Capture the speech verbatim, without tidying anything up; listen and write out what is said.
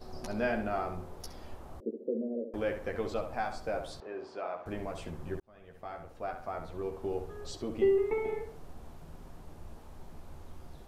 And then um, the chromatic lick that goes up half steps is uh, pretty much you're, you're playing your five, the flat five is real cool, spooky.